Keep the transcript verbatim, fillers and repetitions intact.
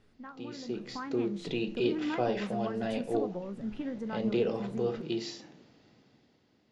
T six two three eight five one nine O and date of birth is